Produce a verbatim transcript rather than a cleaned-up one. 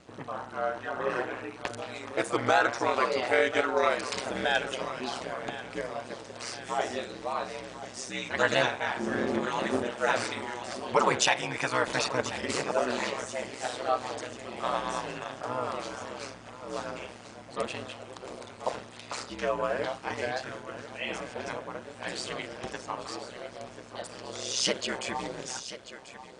It's the Matatronics, okay? Get it right. It's the Matatronics. What are we checking because we're officially educated? No change. You go away? I hate you. I distribute the box. Shit your tribute. Shit your tribute.